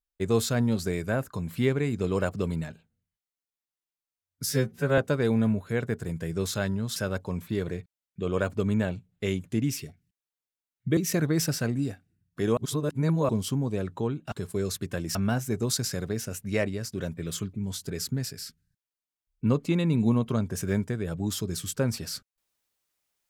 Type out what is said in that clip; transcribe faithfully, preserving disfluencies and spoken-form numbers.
de dos años de edad con fiebre y dolor abdominal. Se trata de una mujer de treinta y dos años, casada con fiebre, dolor abdominal e ictericia. Bebe cervezas al día, pero acusó de Nemo a consumo de alcohol, a que fue hospitalizada más de doce cervezas diarias durante los últimos tres meses. No tiene ningún otro antecedente de abuso de sustancias.